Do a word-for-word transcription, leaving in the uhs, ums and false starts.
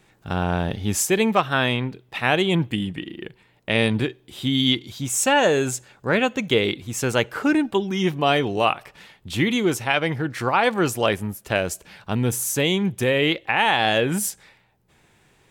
Uh, he's sitting behind Patty and B B, and he he says, right at the gate, he says, "I couldn't believe my luck. Judy was having her driver's license test on the same day as..."